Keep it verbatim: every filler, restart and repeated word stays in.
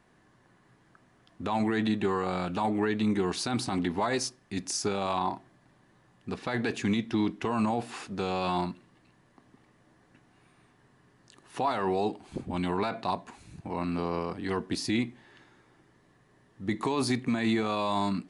downgraded your uh, downgrading your Samsung device, it's uh, the fact that you need to turn off the firewall on your laptop or on uh, your P C, because it may uh,